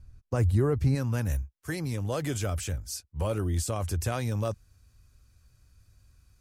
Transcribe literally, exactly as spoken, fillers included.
Like European linen, premium luggage options, buttery soft Italian leather.